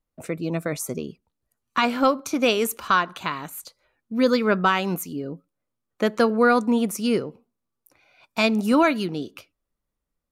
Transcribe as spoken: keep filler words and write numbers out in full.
Stanford University. I hope today's podcast really reminds you that the world needs you, and you're unique.